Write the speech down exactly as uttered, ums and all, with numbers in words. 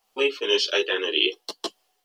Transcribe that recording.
We finish identity.